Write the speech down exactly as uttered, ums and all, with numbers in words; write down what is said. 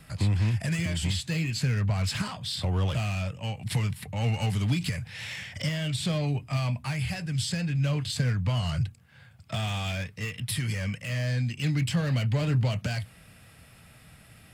Mm-hmm. And they actually mm-hmm. stayed at Senator Bond's house. Oh, really? Uh, for, for over the weekend. And so um, I had them send a note to Senator Bond uh, to him, and in return, my brother brought back